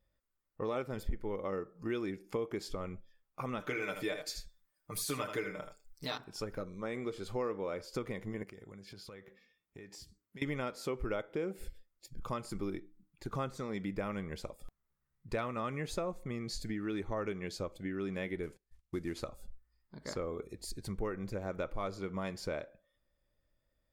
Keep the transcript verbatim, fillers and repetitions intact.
Or a lot of times people are really focused on, I'm not good enough yet. I'm still not good enough. Yeah. It's like, um, my English is horrible. I still can't communicate. When it's just like, it's maybe not so productive to constantly, to constantly be down on yourself. Down on yourself means to be really hard on yourself, to be really negative with yourself. Okay. So it's it's important to have that positive mindset.